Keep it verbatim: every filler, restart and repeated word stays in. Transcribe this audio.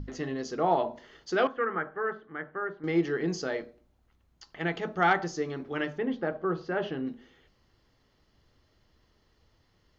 tinnitus at all. So that was sort of my first my first major insight. And I kept practicing, and when I finished that first session,